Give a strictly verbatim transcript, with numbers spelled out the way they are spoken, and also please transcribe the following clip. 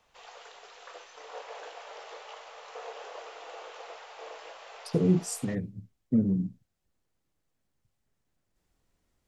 それいいですね。うん。